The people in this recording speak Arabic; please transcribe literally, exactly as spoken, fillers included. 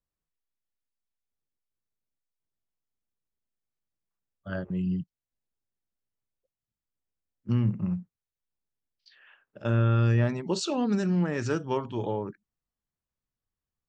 يعني امم امم. آه يعني بص، هو من المميزات برضو اه